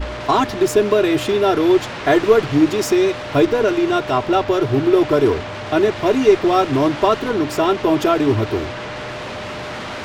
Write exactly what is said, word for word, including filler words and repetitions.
આઠ ડિસેમ્બર એંશીના રોજ એડવર્ડ હ્યુજીસે હૈદર અલીના કાફલા પર હુમલો કર્યો અને ફરી એકવાર નોંધપાત્ર નુકસાન પહોંચાડ્યું હતું.